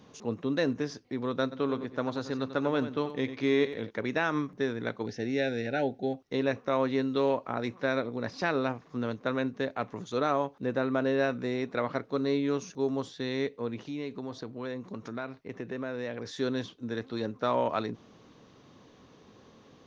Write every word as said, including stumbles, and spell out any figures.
contundentes y por lo tanto lo que estamos haciendo hasta el momento es que el capitán de la comisaría de Arauco, él ha estado yendo a dictar algunas charlas fundamentalmente al profesorado, de tal manera de trabajar con ellos cómo se origina y cómo se pueden controlar este tema de agresiones del estudiantado al